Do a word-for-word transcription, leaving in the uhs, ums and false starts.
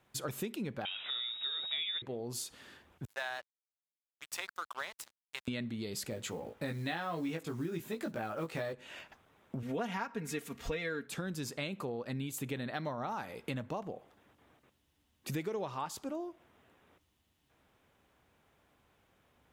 are thinking about variables that we take for granted in the N B A schedule. And now we have to really think about, okay, what happens if a player turns his ankle and needs to get an M R I in a bubble? Do they go to a hospital?